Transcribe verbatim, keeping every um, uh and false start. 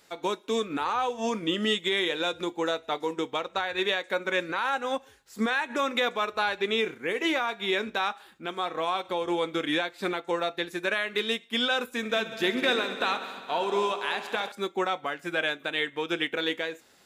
ಗೊತ್ತು, ನಾವು ನಿಮಗೆ ಎಲ್ಲದನ್ನು ಕೂಡ ತಗೊಂಡು ಬರ್ತಾ ಇದೀವಿ. ಯಾಕಂದ್ರೆ ನಾನು ಸ್ಮ್ಯಾಕ್ ಡೌನ್ಗೆ ಬರ್ತಾ ಇದ್ದೀನಿ, ರೆಡಿ ಆಗಿ ಅಂತ ನಮ್ಮ ರಾಕ್ ಅವರು ಒಂದು ರಿಯಾಕ್ಷನ್ ಕೂಡ ತಿಳಿಸಿದ್ದಾರೆ. ಅಂಡ್ ಇಲ್ಲಿ ಕಿಲ್ಲರ್ಸ್ ಇನ್ ದ ಜಂಗಲ್ ಅಂತ ಅವರು ಹ್ಯಾಶ್ ಟ್ಯಾಗ್ಸ್ ಕೂಡ ಬಳಸಿದ್ದಾರೆ ಅಂತಾನೆ ಹೇಳ್ಬಹುದು ಲಿಟರಲಿ ಗೈಸ್.